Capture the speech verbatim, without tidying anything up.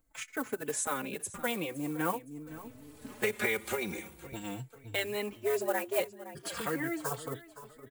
extra for the Dasani. It's premium, you know? They pay a premium. Mm-hmm. And then here's what I get. It's hard to